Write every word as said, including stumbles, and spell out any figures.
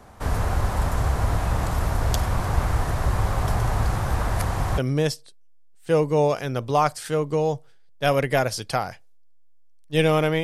The missed field goal and the blocked field goal, that would have got us a tie. You know what I mean?